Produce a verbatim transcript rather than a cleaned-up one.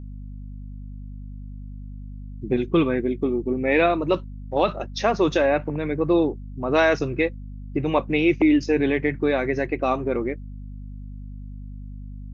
बिल्कुल भाई, बिल्कुल बिल्कुल। मेरा मतलब बहुत अच्छा सोचा यार तुमने, मेरे को तो मजा आया सुन के कि तुम अपने ही फील्ड से रिलेटेड कोई आगे जाके काम करोगे।